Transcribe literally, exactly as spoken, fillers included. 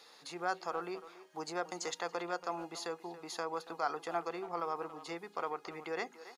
बुझा थरोली बुझापी चेष्टा करवा तो विषय को विषय वस्तु को आलोचना करी भल भाव बुझेबी परवर्ती वीडियो रे।